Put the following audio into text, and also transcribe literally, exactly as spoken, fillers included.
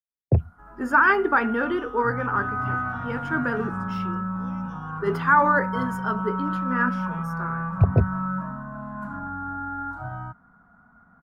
Designed by noted Oregon architect Pietro Bellucci, the tower is of the International style.